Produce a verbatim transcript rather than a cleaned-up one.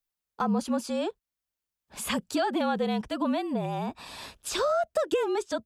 あ、もしもし、さっきは電話出なくてごめんね。ちょっとゲームしちゃっ